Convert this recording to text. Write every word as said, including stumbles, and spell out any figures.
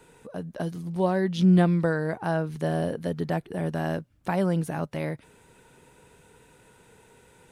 a, a large number of the the deduct or the filings out there.